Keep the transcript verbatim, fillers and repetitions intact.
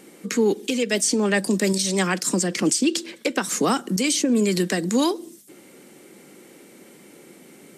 et les bâtiments de la Compagnie Générale Transatlantique et parfois des cheminées de paquebots